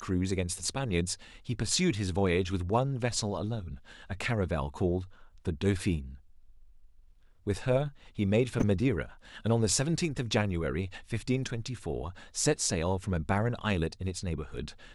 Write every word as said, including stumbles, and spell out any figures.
cruise against the Spaniards, he pursued his voyage with one vessel alone, a caravel called the Dauphine. With her he made for Madeira, and on the seventeenth of January, fifteen twenty-four, set sail from a barren islet in its neighbourhood,